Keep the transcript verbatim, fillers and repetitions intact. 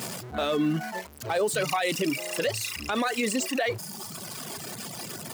Um, I also hired him for this. I might use this today.